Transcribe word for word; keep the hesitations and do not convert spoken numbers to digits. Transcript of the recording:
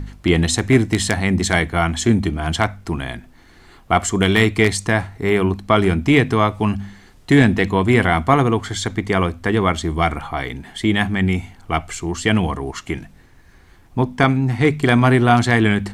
pienessä pirtissä entisaikaan syntymään sattuneen. Lapsuuden leikeistä ei ollut paljon tietoa, kun työnteko vieraan palveluksessa piti aloittaa jo varsin varhain. Siinä meni lapsuus ja nuoruuskin. Mutta Heikkilän Marilla on säilynyt